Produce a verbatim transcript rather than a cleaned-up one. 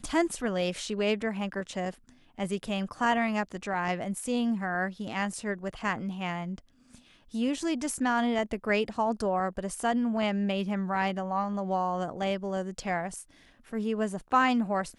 tense relief, she waved her handkerchief as he came clattering up the drive, and seeing her, he answered with hat in hand. He usually dismounted at the great hall door, but a sudden whim made him ride along the wall that lay below the terrace, for he was a fine horse